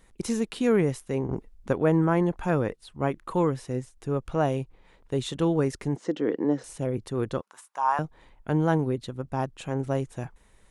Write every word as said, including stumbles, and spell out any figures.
It is a curious thing that when minor poets write choruses to a play, they should always consider it necessary to adopt the style and language of a bad translator.